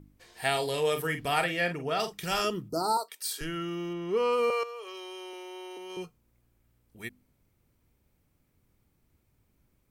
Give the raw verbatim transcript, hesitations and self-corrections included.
Hello, everybody, and welcome back to... We...